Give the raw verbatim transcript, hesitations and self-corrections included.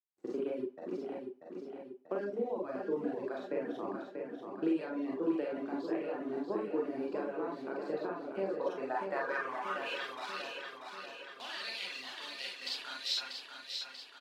kehittämiseen. Olet luova ja tunnetikas persoona. Liiallinen tunteiden kanssa eläminen voi kuitenkin käydä raskaaksi ja saada helposti lähteä verran.